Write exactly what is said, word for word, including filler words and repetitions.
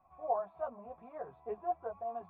four suddenly appears. Is this the famous